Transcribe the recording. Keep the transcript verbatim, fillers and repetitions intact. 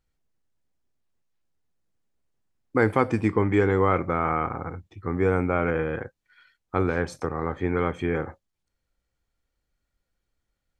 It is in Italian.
Ma infatti ti conviene, guarda, ti conviene andare all'estero alla fine della fiera.